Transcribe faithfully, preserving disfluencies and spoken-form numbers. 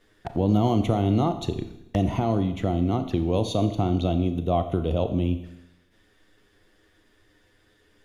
Well, no, I'm trying not to. And how are you trying not to? Well, sometimes I need the doctor to help me